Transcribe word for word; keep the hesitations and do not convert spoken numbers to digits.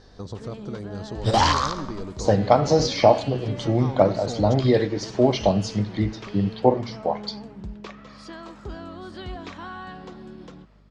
Sein ganzes Schaffen und Tun galt als langjähriges Vorstandsmitglied im Turnsport.